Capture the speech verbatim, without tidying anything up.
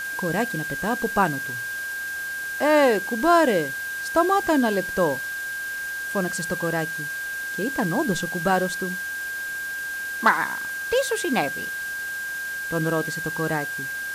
κοράκι να πετά από πάνω του. «Ε, κουμπάρε, σταμάτα ένα λεπτό», φώναξε στο κοράκι και ήταν όντως ο κουμπάρος του. «Μα τι σου συνέβη?» τον ρώτησε το κοράκι.